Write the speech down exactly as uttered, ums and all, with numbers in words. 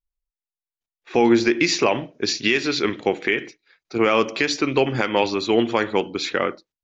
Volgens de islam is Jezus een profeet, terwijl het christendom hem als de zoon van God beschouwt.